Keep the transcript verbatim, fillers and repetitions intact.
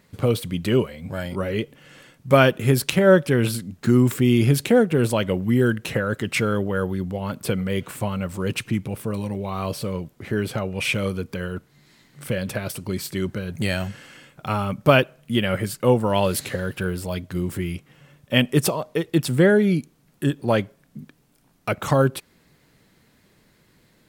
supposed to be doing, right? Right. But his character's goofy. His character is like a weird caricature where we want to make fun of rich people for a little while. So here's how we'll show that they're fantastically stupid. Yeah. Uh, but, you know, his overall, his character is like goofy. And it's it's very it, like a cartoon